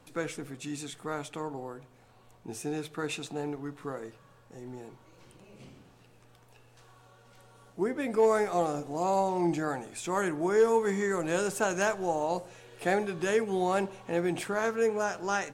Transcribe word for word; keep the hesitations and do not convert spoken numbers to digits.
especially for Jesus Christ our Lord. And it's in his precious name that we pray. Amen. We've been going on a long journey. Started way over here on the other side of that wall, came to day one, and have been traveling like light